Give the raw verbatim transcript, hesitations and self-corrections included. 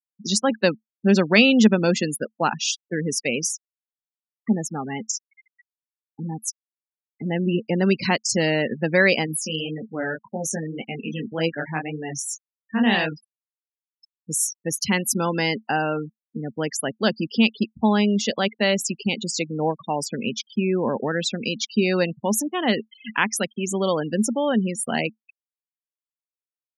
just like the, there's a range of emotions that flash through his face in this moment. And that's, and then we, and then we cut to the very end scene where Coulson and Agent Blake are having this kind of, this, this tense moment of, you know, Blake's like, look, you can't keep pulling shit like this. You can't just ignore calls from H Q or orders from H Q. And Coulson kind of acts like he's a little invincible. And he's like,